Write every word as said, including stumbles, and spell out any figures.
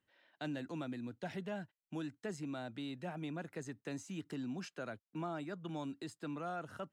أن الأمم المتحدة ملتزمة بدعم مركز التنسيق المشترك، ما يضمن استمرار خط